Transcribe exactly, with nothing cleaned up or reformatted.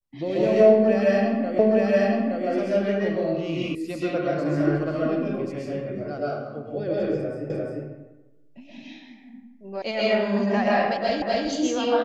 Voy a un cumpleaños, a un cumpleaños, avisarle con G. Siempre la cabeza solamente porque si hay calidad. O puede ser así. Bueno, ahí sí vamos